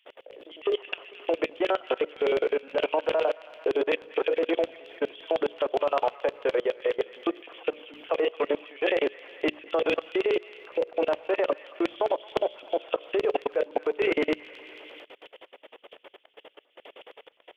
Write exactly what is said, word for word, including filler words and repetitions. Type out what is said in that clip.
L'idée tombait bien avec euh, l'agenda de cette réunion, puisque sans le savoir, en fait, il euh, y a, y a d'autres personnes qui travaillent sur le sujet, et, et c'est un dossier qu'on a fait un petit peu sans, sans se concerter, en tout cas de mon côté. Et